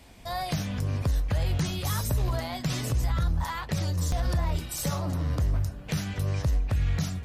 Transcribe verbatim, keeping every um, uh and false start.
Baby, I swear this time I could tell lights on.